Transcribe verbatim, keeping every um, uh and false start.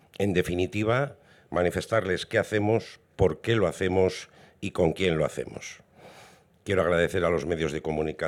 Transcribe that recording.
En definitiva, manifestarles qué hacemos, por qué lo hacemos y con quién lo hacemos. Quiero agradecer a los medios de comunicación